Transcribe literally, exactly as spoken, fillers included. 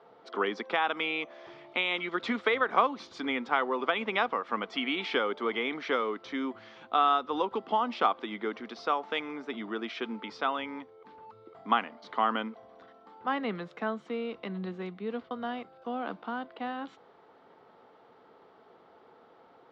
Grey's Academy, and you have your two favorite hosts in the entire world of anything ever, from a T V show to a game show to uh, the local pawn shop that you go to to sell things that you really shouldn't be selling. My name is Carmen. My name is Kelsey, and it is a beautiful night for a podcast.